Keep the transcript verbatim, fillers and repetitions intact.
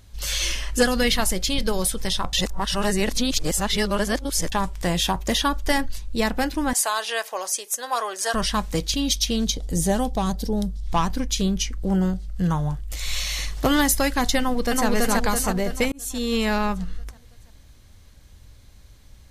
zero doi șase cinci doi șapte șapte cinci și șapte șapte șapte, iar pentru mesaje folosiți numărul zero șapte cinci cinci zero patru patru cinci unu nouă. Domnule Stoica, ce noutăți aveți la Casa de Pensii?